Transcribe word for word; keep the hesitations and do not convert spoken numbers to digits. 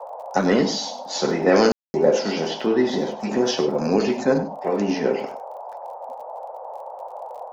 A més, se li deuen diversos estudis i articles sobre música religiosa.